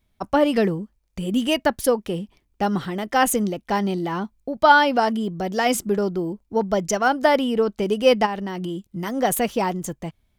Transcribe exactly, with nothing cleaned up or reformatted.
ಅಪರಿಗಳು ತೆರಿಗೆ ತಪ್ಸೋಕೆ ತಮ್ ಹಣಕಾಸಿನ್ ಲೆಕ್ಕನೆಲ್ಲ ಉಪಾಯ್ವಾಗಿ ಬದ್ಲಾಯಿಸ್ಬಿಡೋದು ಒಬ್ಬ ಜವಾಬ್ದಾರಿ ಇರೋ ತೆರಿಗೆದಾರನಾಗಿ ನಂಗ್ ಅಸಹ್ಯ ಅನ್ಸತ್ತೆ.